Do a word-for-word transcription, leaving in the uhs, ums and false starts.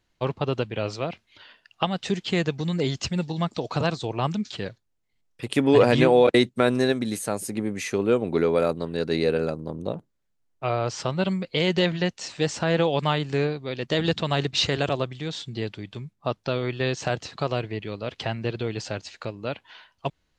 Avrupa'da da biraz var. Ama Türkiye'de bunun eğitimini bulmakta o kadar zorlandım ki. Peki bu Hani bir hani yıl o eğitmenlerin bir lisansı gibi bir şey oluyor mu global anlamda ya da yerel anlamda? Aa, sanırım E-Devlet vesaire onaylı böyle devlet onaylı bir şeyler alabiliyorsun diye duydum. Hatta öyle sertifikalar veriyorlar. Kendileri de öyle sertifikalılar.